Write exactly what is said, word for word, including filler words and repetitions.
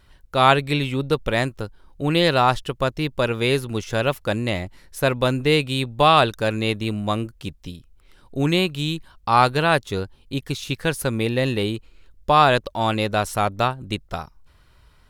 कारगिल युद्ध परैंत्त, उ'नें राश्ट्रपति परवेज़ मुशर्रफ कन्नै सरबंधें गी ब्हाल करने दी मंग कीती, उ'नें गी आगरा च इक शिखर सम्मेलन लेई भारत औने दा साद्दा दित्ता।